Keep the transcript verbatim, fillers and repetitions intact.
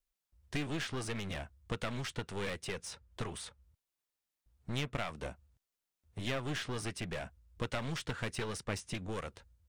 Ты вышла за меня, потому что твой отец – трус. Неправда. Я вышла за тебя, потому что хотела спасти город,